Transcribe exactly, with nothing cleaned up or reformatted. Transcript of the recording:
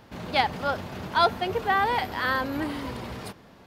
Yeah, well, I'll think about it. Um,